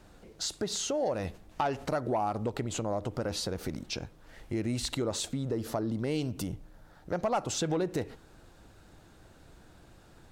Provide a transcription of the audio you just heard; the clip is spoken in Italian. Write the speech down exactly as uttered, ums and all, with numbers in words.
spessore al traguardo che mi sono dato per essere felice. Il rischio, la sfida, i fallimenti. Abbiamo parlato, se volete,